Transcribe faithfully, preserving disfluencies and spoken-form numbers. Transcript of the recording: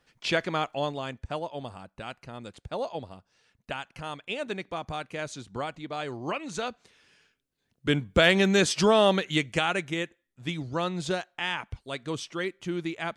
Check them out online, Pella Omaha dot com. That's Pella Omaha dot com. And the Nick Bahe Podcast is brought to you by Runza. Been banging this drum. You got to get the Runza app. Like, go straight to the App